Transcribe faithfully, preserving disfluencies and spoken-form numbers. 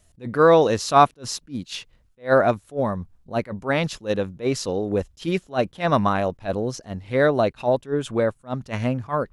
The girl is soft of speech, fair of form, like a branchlet of basil, with teeth like chamomile petals, and hair like halters wherefrom to hang heart.